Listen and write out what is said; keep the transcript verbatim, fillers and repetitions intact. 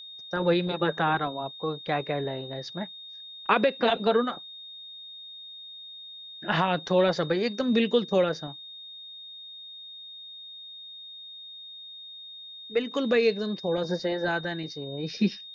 तो वही मैं बता रहा हूँ आपको क्या क्या लगेगा इसमें। आप एक काम करो ना। हाँ थोड़ा सा भाई, एकदम बिल्कुल थोड़ा सा। बिल्कुल भाई एकदम थोड़ा सा चाहिए, ज्यादा नहीं चाहिए भाई।